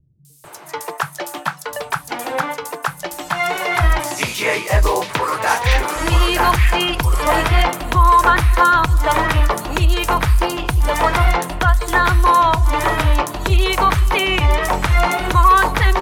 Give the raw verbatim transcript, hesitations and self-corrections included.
دی جی اگو پرودکشن. میگفتی که با من هم زمانی، میگفتی که خدا بس نما، میگفتی